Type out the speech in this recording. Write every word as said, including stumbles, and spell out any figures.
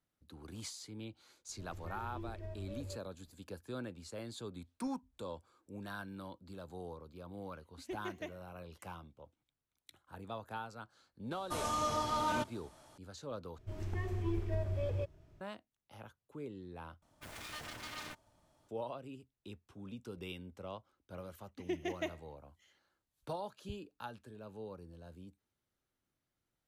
durissimi, si lavorava e lì c'era giustificazione di senso di tutto un anno di lavoro, di amore costante da dare al campo. Arrivavo a casa, non le di più, mi facevo la doccia. Era quella fuori e pulito dentro per aver fatto un buon lavoro. Pochi altri lavori nella vita